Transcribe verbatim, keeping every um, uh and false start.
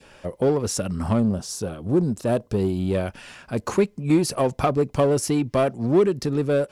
are all of a sudden homeless. Uh, wouldn't that be uh, a quick use of public policy, but would it deliver